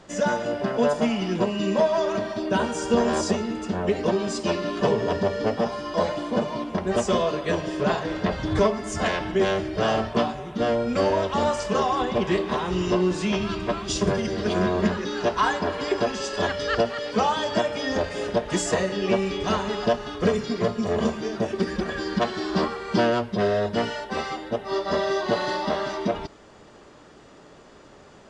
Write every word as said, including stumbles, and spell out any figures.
Und viel Humor, tanzt und singt mit uns im Chor. Macht euch vor, nicht sorgenfrei, kommt mit dabei. Nur aus Freude an Musik spielen wir ein Stück. Freude, Glück, Geselligkeit bringen wir.